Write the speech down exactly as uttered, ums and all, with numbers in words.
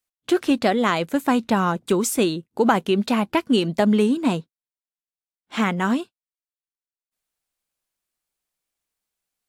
trước khi trở lại với vai trò chủ xị của bài kiểm tra trắc nghiệm tâm lý này. Hà nói,